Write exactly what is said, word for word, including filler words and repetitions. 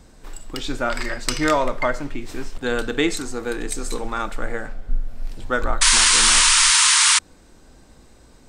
push this out here. So here are all the parts and pieces. The the basis of it is this little mount right here. This Red Rock mounted mount.